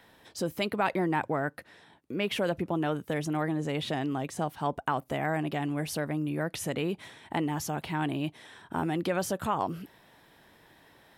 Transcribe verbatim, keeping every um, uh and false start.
So think about your network. Make sure that people know that there's an organization like Self-Help out there. And again, we're serving New York City and Nassau County. Um, and give us a call.